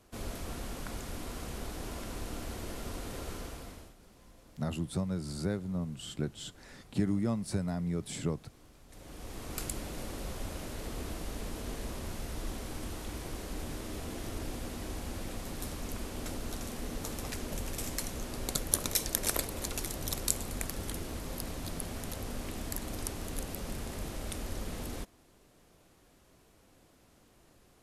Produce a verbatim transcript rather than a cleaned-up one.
Narzucone z zewnątrz, lecz kierujące nami od środka.